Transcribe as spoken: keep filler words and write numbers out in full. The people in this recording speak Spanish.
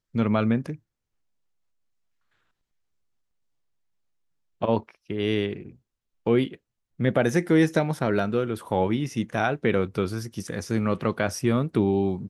normalmente. Ok. Hoy, me parece que hoy estamos hablando de los hobbies y tal, pero entonces quizás en otra ocasión tú